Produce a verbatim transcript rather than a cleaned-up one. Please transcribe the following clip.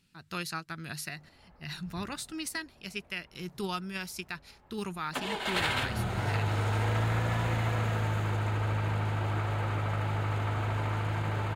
Toisaalta myös se vaurastumisen ja sitten tuo myös sitä turvaa sinne tulevaisuuteen.